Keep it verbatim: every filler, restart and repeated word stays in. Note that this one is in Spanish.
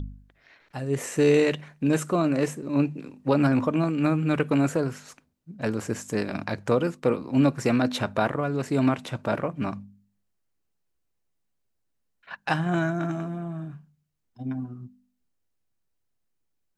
Ha de ser, no es con, es un, bueno, a lo mejor no, no, no reconoce a los, a los este, actores, pero uno que se llama Chaparro, algo así, Omar Chaparro, no. Ah, ah,